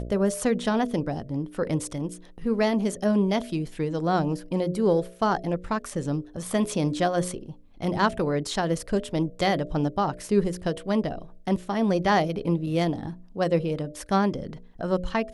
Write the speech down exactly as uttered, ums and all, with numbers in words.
There was Sir Jonathan Braddon, for instance, who ran his own nephew through the lungs in a duel fought in a paroxysm of sentient jealousy, and afterwards shot his coachman dead upon the box through his coach window, and finally died in Vienna, whether he had absconded, of a pike